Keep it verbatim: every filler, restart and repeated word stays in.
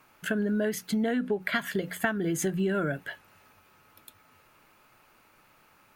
From the most noble Catholic families of Europe.